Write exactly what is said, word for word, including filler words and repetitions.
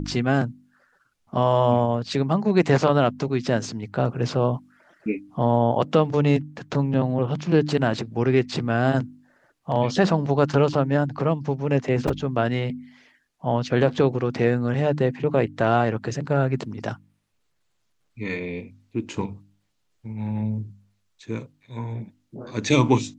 있지만 어, 지금 한국이 대선을 앞두고 있지 않습니까? 그래서 예, 어, 어떤 분이 대통령으로 선출될지는 아직 모르겠지만 어, 새 정부가 들어서면 그런 부분에 대해서 좀 많이 어, 전략적으로 대응을 해야 될 필요가 있다 이렇게 생각이 듭니다. 예, 그렇죠. 어, 제가, 어, 아, 제가 뭐